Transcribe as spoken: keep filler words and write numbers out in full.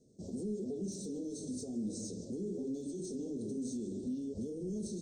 Вы получите новые специальности, вы найдете новых друзей и вернетесь